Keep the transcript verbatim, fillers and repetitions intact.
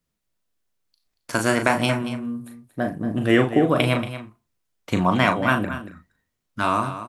Thật ra thì bạn em bạn bạn người yêu cũ của em thì món nào cũng ăn được. Đó.